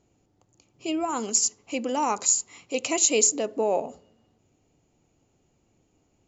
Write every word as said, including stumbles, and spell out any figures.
He runs, he blocks, he catches the ball.